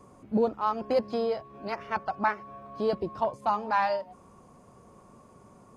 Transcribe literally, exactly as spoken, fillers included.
buôn ong tiết chia nè hạt tập ba chia bị khẩu song đài